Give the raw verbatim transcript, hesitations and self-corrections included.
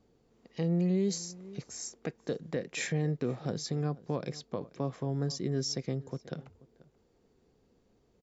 analysts expect that trend to hurt Singapore's export performance in the second quarter